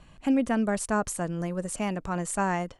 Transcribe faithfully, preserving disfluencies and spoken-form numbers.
Henry Dunbar stopped suddenly with his hand upon his side.